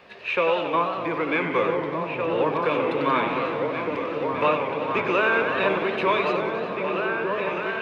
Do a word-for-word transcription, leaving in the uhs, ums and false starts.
shall not be remembered or come to mind, but be glad and rejoice